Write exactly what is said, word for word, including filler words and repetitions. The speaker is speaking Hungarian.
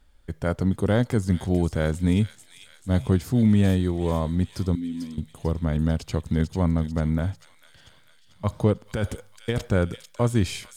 Tehát amikor elkezdünk kvótázni, meg hogy fú, milyen jó a, mit tudom, melyik kormány, mert csak nők vannak benne, akkor, tehát érted, az is